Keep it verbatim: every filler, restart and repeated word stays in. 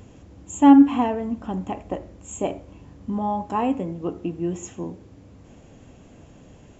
some parent contacted said more guidance would be useful